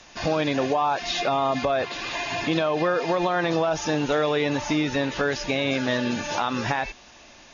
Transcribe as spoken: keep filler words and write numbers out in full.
disappointing to watch, um, but you know we're we're learning lessons early in the season, first game, and I'm happy.